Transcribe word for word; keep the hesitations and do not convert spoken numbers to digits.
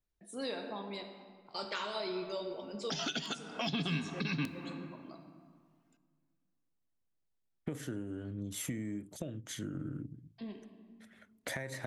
资源方面，呃，达到一个我们作为机器人的一个平衡呢？就是你去控制，嗯，开采